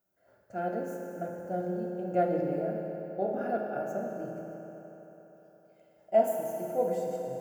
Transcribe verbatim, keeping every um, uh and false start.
Cades, Naphtali in Galiläa oberhalb Asers liegt. Erstens die Vorgeschichte.